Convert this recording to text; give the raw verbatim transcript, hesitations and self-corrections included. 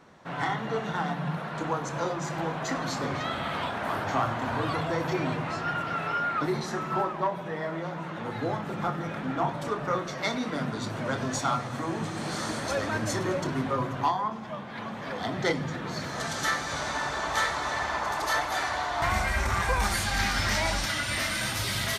hand in hand towards Earlsfort Tube Station, trying to build up their dreams. Police have cordoned off the area and have warned the public not to approach any members of the Rebel Sound crew, as they're considered to be both armed and dangerous.